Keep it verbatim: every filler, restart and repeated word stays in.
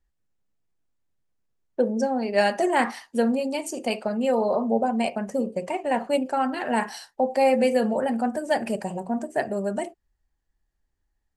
Đúng rồi, ờ, tức là giống như nhá, chị thấy có nhiều ông bố bà mẹ còn thử cái cách là khuyên con á là ok, bây giờ mỗi lần con tức giận, kể cả là con tức giận đối với bất